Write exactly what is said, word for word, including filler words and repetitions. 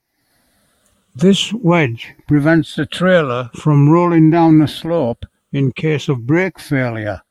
This wedge prevents the trailer from rolling down the slope in case of brake failure.